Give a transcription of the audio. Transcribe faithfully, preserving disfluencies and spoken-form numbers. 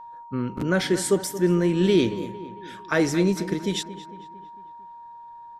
нашей собственной лени. А, извините, критически...